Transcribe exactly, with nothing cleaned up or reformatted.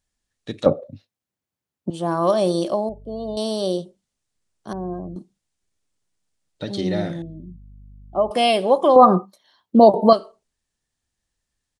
Tiếp tục. Rồi, ok. Ờ, Tới chị đó. ừm, ok, quốc luôn. Một vật